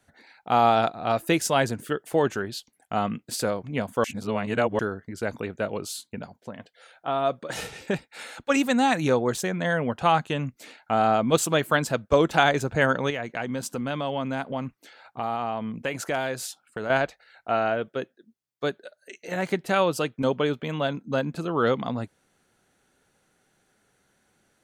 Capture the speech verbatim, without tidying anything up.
uh, uh, fakes, lies, and for- forgeries. Um, so, you know, first is the one, you know, we're sure exactly if that was, you know, planned. Uh, but, but even that, you know, we're sitting there and we're talking. Uh, most of my friends have bow ties, apparently. I, I missed the memo on that one. Um, thanks, guys, for that. Uh, but, but, and I could tell it's like nobody was being led, led into the room. I'm like,